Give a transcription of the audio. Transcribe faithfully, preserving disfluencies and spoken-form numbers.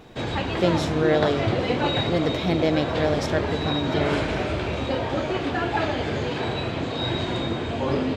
things really, when the pandemic really started becoming very